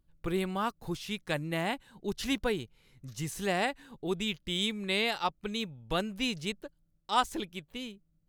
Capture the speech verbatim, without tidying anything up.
प्रेमा खुशी कन्नै उच्छली पेई जिसलै उ'दी टीम ने अपनी बनदी जित्त हासल कीती।